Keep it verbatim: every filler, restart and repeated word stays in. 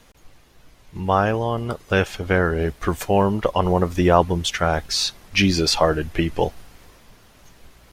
Mylon LeFevre performed on one of the album's tracks, "Jesus Hearted People".